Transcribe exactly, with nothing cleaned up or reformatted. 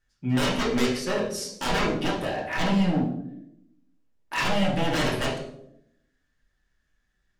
make it make sense. I don't get that. How do you, how do you do that?